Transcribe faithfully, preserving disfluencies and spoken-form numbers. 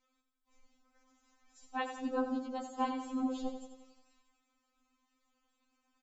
Спасибо, мы тебя стали слушать.